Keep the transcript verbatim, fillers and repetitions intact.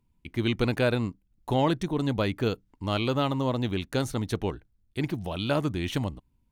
Bike വിൽപ്പനക്കാരൻ quality കുറഞ്ഞ bike നല്ലതാണെന്ന് പറഞ്ഞ് വിൽക്കാൻ ശ്രമിച്ചപ്പോൾ എനിക്ക് വല്ലാതെ ദേഷ്യം വന്നു.